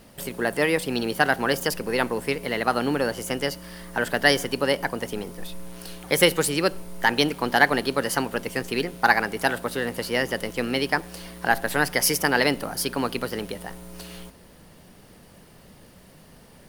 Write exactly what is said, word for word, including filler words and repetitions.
circulatorios y minimizar las molestias que pudieran producir el elevado número de asistentes a los que atrae este tipo de acontecimientos. Este dispositivo también contará con equipos de SAMUR Protección Civil para garantizar las posibles necesidades de atención médica a las personas que asistan al evento, así como equipos de limpieza.